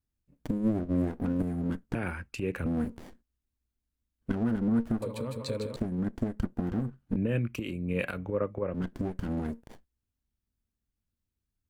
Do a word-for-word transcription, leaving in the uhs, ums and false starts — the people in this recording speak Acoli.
Winyo oleng matar tye ka ngwec lawala mo tye ma tye ka poto nen ki i nge aguragura ma tye ka ngwec.